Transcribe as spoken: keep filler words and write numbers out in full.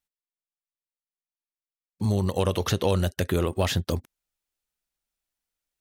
mun odotukset on, että kyllä Washington